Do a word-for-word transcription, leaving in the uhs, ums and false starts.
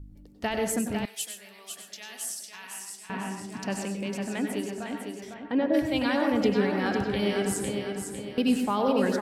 That is something I'm sure they will adjust as, as testing phase commences. Another thing I wanted to bring up is, is maybe followers